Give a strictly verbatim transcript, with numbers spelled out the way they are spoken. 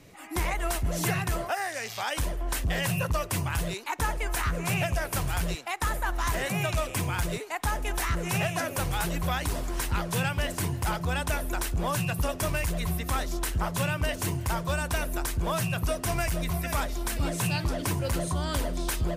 Nero, Nero. Hey, fai. Esto toque Paris. Esto toque Paris. Esto toque Paris. Esto Paris. Esto toque Paris. Esto toque Paris. Esto Paris, fai. Agora mexe, agora dança. Mostra só como é que se faz. Agora mexe, agora dança. Mostra só como é que se faz. Santos Produções.